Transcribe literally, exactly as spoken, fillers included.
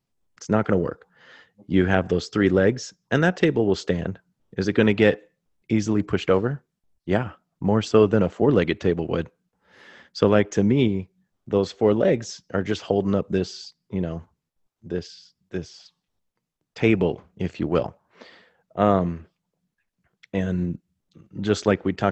It's not going to work. You have those three legs and that table will stand. Is it going to get easily pushed over? Yeah, more so than a four-legged table would. So like to me, those four legs are just holding up this, you know, this, this table, if you will. Um, and just like we talked